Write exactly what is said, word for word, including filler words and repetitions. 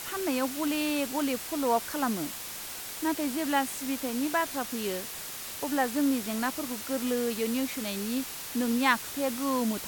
फाननायाव गले गले फल' आप खालामो, नाथाय जेब्ला सिबिथायनि बाथ्रा फैयो, अब्ला जोंनि जेंनाफोरखौ गोरलैयै नेवसिनायनि नोंनि आखुथाया गोमोथाव!